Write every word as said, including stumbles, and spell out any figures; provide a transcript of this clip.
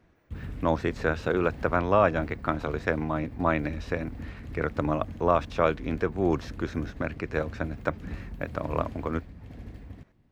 Nousi itse asiassa yllättävän laajankin kansalliseen maineeseen kirjoittamalla Last Child in the Woods -kysymysmerkkiteoksen, että, että olla, onko nyt